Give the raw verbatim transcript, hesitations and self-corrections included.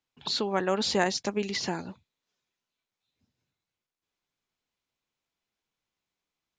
Su valor se ha estabilizado.